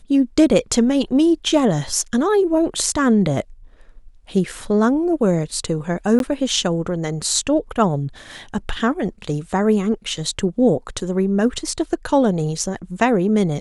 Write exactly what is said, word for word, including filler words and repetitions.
You did it to make me jealous, and I won't stand it." He flung the words to her over his shoulder and then stalked on, apparently very anxious to walk to the remotest of the colonies that very minute.